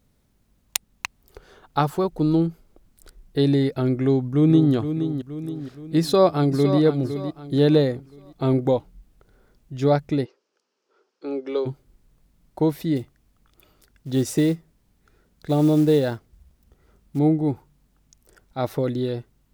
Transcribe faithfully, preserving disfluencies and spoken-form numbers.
Afua kunu ele anglo bluninho iso anglo liemu yele angbo juakle nglo kofie jesse clandondea mungu afolie